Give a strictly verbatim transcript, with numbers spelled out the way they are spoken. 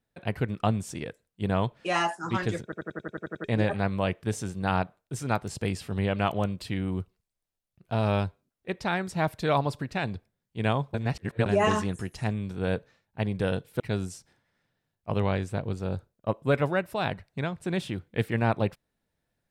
I couldn't unsee it, you know? Yes, one hundred percent. In it, and I'm like, this is not this is not the space for me. I'm not one to, uh, at times have to almost pretend, you know? And that's you're feeling yes. busy and pretend that I need to, because otherwise that was a, a like a red flag, you know? It's an issue if you're not like